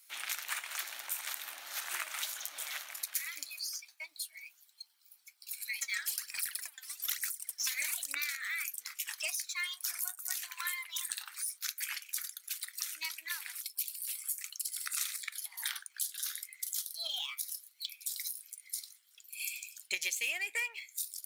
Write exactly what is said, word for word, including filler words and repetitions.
I'm just adventuring. Right now. So right now I'm just trying to look for some wild animals. You never know. So, yeah. Did you see anything?